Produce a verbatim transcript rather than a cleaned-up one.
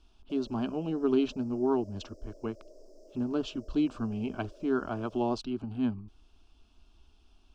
He is my only relation in the world, Mister Pickwick, and unless you plead for me, I fear I have lost even him."